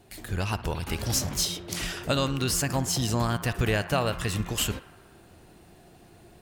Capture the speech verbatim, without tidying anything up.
que le rapport était consenti. Un homme de cinquante-six ans interpellé à Tarbes après une course